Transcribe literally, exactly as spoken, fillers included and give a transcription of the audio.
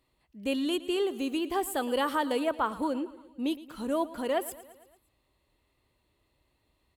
दिल्लीतील विविध संग्रहालयं पाहून मी खरोखरच